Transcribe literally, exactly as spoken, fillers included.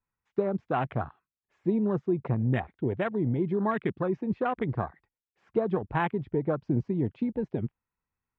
Stamps dot com. Seamlessly connect with every major marketplace and shopping cart. Schedule package pickups and see your cheapest and